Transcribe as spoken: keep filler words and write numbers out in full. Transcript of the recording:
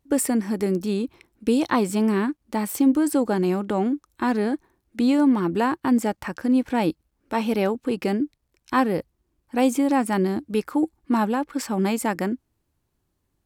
बोसोन होदों दि बे आइजेंआ दासिमबो जौगानायाव दं आरो बियो माब्ला आनजाद थाखोनिफ्राय बाहेरायाव फैगोन आरो रायजो राजानो बेखौ माब्ला फोसावनाय जागोन।